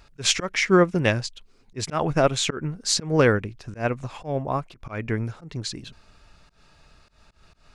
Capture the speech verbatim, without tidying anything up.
The structure of the nest is not without a certain similarity to that of the home occupied during the hunting season.